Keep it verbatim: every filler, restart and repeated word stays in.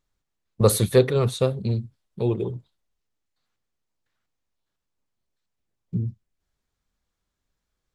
بس الفكرة نفسها. مم. قول قول. مم.